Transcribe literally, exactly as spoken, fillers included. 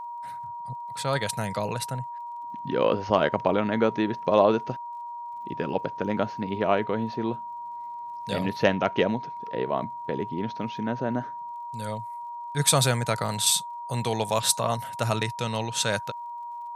Onko se oikeasti näin kallista? Niin? Joo, se saa aika paljon negatiivista palautetta. Itse lopettelin kanssa niihin aikoihin silloin. Joo. En nyt sen takia, mutta ei vaan peli kiinnostanut sinänsä enää. Joo. Yksi asia, mitä kans on tullut vastaan tähän liittyen on ollut se, että